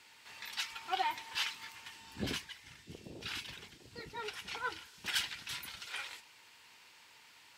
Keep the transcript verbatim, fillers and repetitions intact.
Vabbè.